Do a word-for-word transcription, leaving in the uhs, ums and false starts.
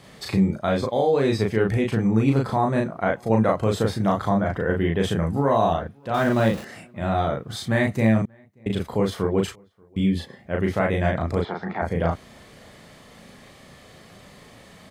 Can, as always, if you're a patron, leave a comment at forum dot post wrestling dot com after every edition of Raw, Dynamite, uh, SmackDown, page, of course, for which we use every Friday night on post wrestling cafe dot com.